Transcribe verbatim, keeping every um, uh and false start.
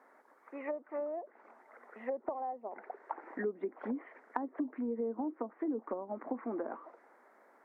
Si je peux, je tends la jambe. L'objectif, assouplir et renforcer le corps en profondeur.